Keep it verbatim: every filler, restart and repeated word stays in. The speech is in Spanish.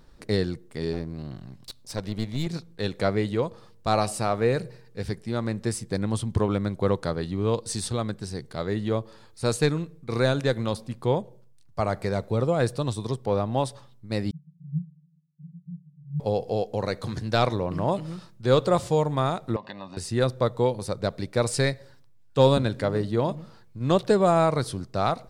el, eh, o sea, dividir el cabello para saber efectivamente si tenemos un problema en cuero cabelludo, si solamente es el cabello. O sea, hacer un real diagnóstico para que de acuerdo a esto nosotros podamos medir o, o, o recomendarlo, ¿no? Uh-huh. De otra forma, lo que nos decías, Paco, o sea, de aplicarse todo en el cabello, uh-huh. no te va a resultar